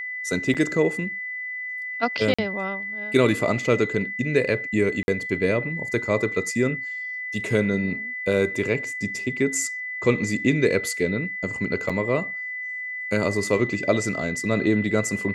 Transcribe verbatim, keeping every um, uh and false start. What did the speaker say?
sein Ticket kaufen. Okay, ähm, wow. Ja. Genau, die Veranstalter können in der App ihr Event bewerben, auf der Karte platzieren. Die können mhm. äh, direkt die Tickets, konnten sie in der App scannen, einfach mit einer Kamera. Äh, also es war wirklich alles in eins. Und dann eben die ganzen Funktionen